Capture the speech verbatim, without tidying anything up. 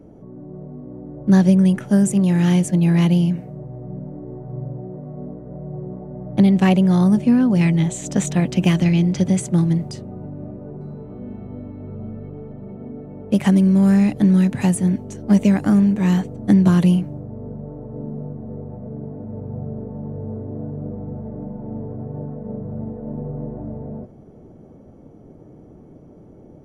lovingly closing your eyes when you're ready, and inviting all of your awareness to start to gather into this moment, becoming more and more present with your own breath and body.